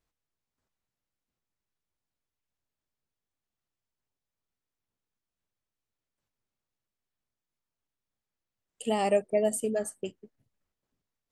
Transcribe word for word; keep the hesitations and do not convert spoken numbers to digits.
Claro, queda así más rico.